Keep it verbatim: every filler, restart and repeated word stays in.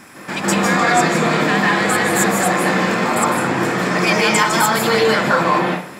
Okay, now tell us when you went purple.